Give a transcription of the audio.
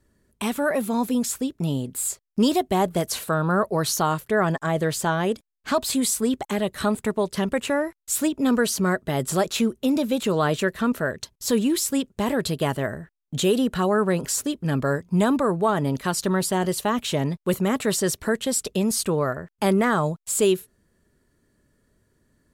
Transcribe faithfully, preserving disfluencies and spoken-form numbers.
Ever-evolving sleep needs. Need a bed that's firmer or softer on either side? Helps you sleep at a comfortable temperature? Sleep Number Smart Beds let you individualize your comfort, so you sleep better together. J D Power ranks Sleep Number number one in customer satisfaction with mattresses purchased in-store. And now, save